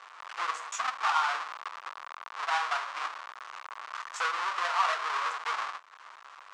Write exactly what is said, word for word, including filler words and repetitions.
It is two pi divided by b. So we look at how that area is b.